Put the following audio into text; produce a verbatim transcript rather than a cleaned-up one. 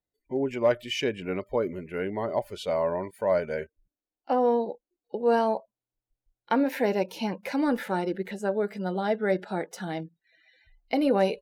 Or would you like to schedule an appointment during my office hour on Friday? Oh, well, I'm afraid I can't come on Friday because I work in the library part-time. Anyway,